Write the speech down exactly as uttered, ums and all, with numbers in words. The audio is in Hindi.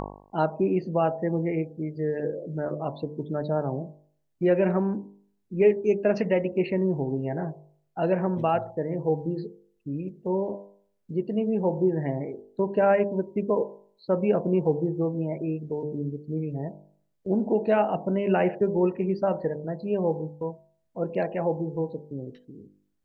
आपकी इस बात से मुझे एक चीज मैं आपसे पूछना चाह रहा हूँ कि अगर हम, ये एक तरह से डेडिकेशन ही हो गई है ना, अगर हम हम्म। बात करें हॉबीज की, तो जितनी भी हॉबीज हैं, तो क्या एक व्यक्ति को सभी अपनी हॉबीज जो भी हैं, एक दो तीन जितनी भी हैं, उनको क्या अपने लाइफ के गोल के हिसाब से रखना चाहिए हॉबीज को, और क्या क्या हॉबीज हो सकती हैं उसकी?